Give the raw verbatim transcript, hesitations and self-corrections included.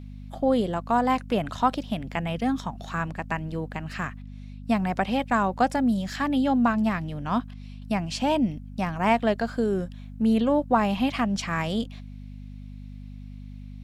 คุยแล้วก็แลกเปลี่ยนข้อคิดเห็นกันในเรื่องของความกตัญญูกันค่ะอย่างในประเทศเราก็จะมีค่านิยมบางอย่างอยู่เนาะอย่างเช่นอย่างแรกเลยก็คือมีลูกไวให้ทันใช้